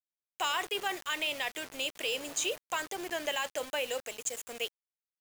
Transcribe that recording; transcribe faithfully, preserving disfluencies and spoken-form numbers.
పార్థిబన్ అనే నటుడిని ప్రేమించి పంతొమ్మిది వందల తొంభైలో పెళ్లి చేసుకుంది.